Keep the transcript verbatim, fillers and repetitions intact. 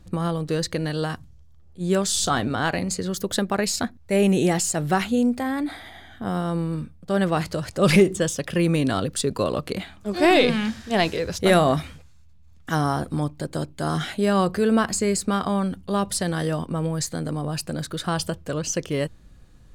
Mä haluan työskennellä jossain määrin sisustuksen parissa. Teini-iässä vähintään. Um, toinen vaihtoehto oli itse asiassa kriminaalipsykologi. Okei, okay. mm. mielenkiintoista. Joo, uh, mutta tota, joo, kyllä mä siis mä oon lapsena jo, mä muistan tämän vastaan joskus haastattelussakin, että